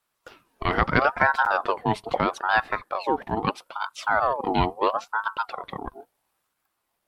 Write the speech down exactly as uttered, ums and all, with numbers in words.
Er hat eine Kantine der größtenteils mehrfach besuchten Inspiration in den wenigsten Literaturnehmungen.